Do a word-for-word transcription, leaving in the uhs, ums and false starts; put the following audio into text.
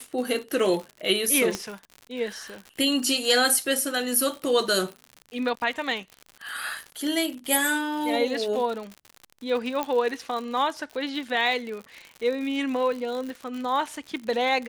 tipo, retrô. É isso? Isso, isso. Entendi. E ela se personalizou toda. E meu pai também. Que legal! E aí eles foram. E eu ri horrores, falando, nossa, coisa de velho. Eu e minha irmã olhando e falando, nossa, que brega.